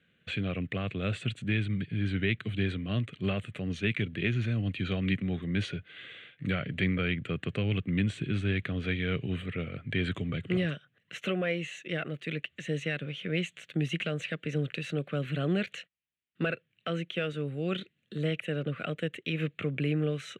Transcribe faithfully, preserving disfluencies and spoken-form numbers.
Als je naar een plaat luistert deze, deze week of deze maand, laat het dan zeker deze zijn, want je zou hem niet mogen missen. Ja, ik denk dat ik, dat, dat, dat wel het minste is dat je kan zeggen over uh, deze comebackplaat. Ja. Stromae is ja, natuurlijk zes jaar weg geweest. Het muzieklandschap is ondertussen ook wel veranderd. Maar als ik jou zo hoor, lijkt hij dat nog altijd even probleemloos